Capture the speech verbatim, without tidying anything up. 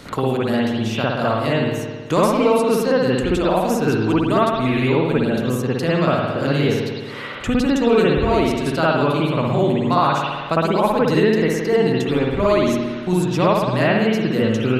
COVID nineteen shutdown ends, Dorsey also said that Twitter offices would not be reopened until September at the earliest. Twitter told employees to start working from home in March, but the offer didn't extend it to employees whose jobs mandated them to